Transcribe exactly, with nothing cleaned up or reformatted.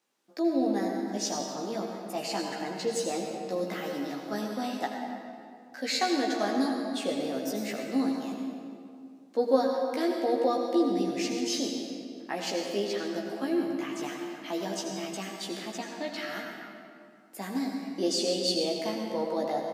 动物们和小朋友在上船之前都答应要乖乖的，可上了船呢，却没有遵守诺言。不过甘伯伯并没有生气，而是非常的宽容大家，还邀请大家去他家喝茶。咱们也学一学甘伯伯的